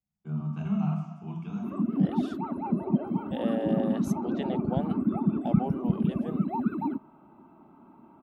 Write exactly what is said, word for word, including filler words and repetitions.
آه، تقريبا عارف، قول كده. ماشي. آه سبوتينيك واحد، ابولو حداشر،